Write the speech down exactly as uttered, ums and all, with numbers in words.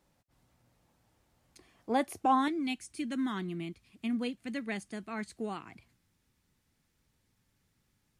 Let's spawn next to the monument and wait for the rest of our squad.